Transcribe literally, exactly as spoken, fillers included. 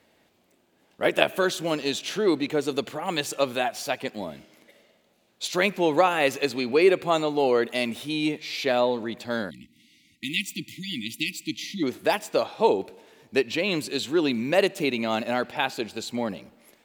Right? That first one is true because of the promise of that second one. Strength will rise as we wait upon the Lord, and he shall return. And that's the promise, that's the truth, that's the hope that James is really meditating on in our passage this morning.